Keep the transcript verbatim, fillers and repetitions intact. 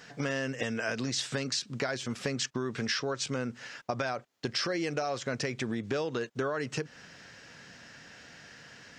and at least Fink's guys from Fink's group and Schwartzman about the trillion dollars it's going to take to rebuild it. They're already tipping.